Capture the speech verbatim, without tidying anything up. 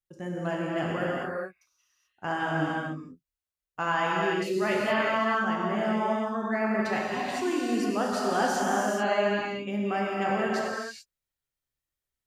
within the Mighty Network. Um, I use right now my mail program, which I actually use much less now that I'm in Mighty Networks.